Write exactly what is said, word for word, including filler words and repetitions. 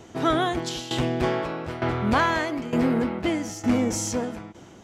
Punch, minding the business of